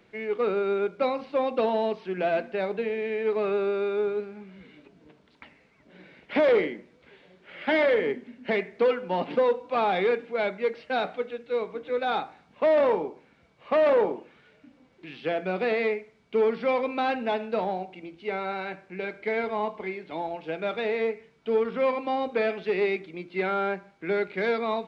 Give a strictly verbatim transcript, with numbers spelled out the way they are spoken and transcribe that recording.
Dansons donc sur la terre dure. Hey! Hey! Hey, tout le monde au pas, une fois bien que ça, faut tout, faut tout là. Ho! Ho! J'aimerais toujours Mananon qui m'y tient le cœur en prison. J'aimerais toujours mon berger qui m'y tient le cœur en